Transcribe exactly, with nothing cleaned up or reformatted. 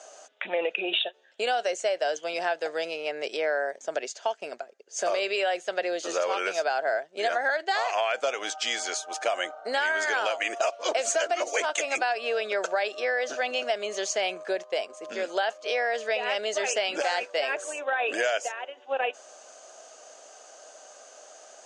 communication. You know what they say, though, is when you have the ringing in the ear, somebody's talking about you. So oh. maybe, like, somebody was just talking about her. You yeah. never heard that? Oh, I thought it was Jesus was coming. No, and he was no, going to let me know. If somebody's talking about you and your right ear is ringing, that means they're saying good things. If your left ear is ringing, That's that means right. they're saying You're bad exactly things. Exactly right. Yes. That is what I...